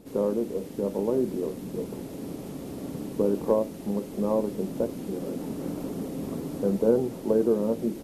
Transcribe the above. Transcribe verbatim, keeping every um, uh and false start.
started a Chevrolet dealership right across from what's now the confectionery. And then later on he